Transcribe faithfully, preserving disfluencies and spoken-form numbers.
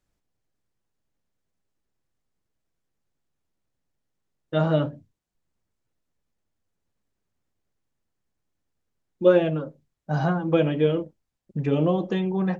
Ajá. Bueno, ajá, bueno, yo, yo no tengo una